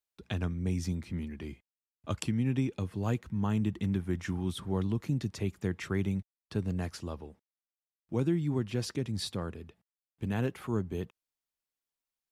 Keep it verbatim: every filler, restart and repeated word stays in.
an amazing community. A community of like-minded individuals who are looking to take their trading to the next level. Whether you are just getting started, been at it for a bit,